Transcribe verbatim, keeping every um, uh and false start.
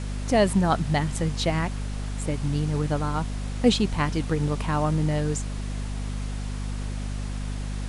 "Does not matter, Jack," said Nina with a laugh, as she patted Brindle Cow on the nose.